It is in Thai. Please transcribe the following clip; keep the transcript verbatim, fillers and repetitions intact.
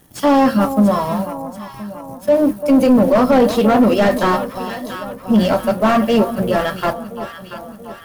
ใช่ค่ะคุณหมอซึ่งจริงๆหนูก็เคยคิดว่าหนูอยากจะหนีออกจากบ้านไปอยู่คนเดียวนะคะ